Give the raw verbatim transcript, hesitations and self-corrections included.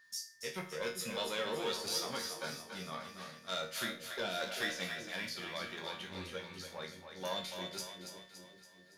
hypocrites, and while they're always to some extent, you know, uh, treat, uh, treating any sort of ideological things like largely just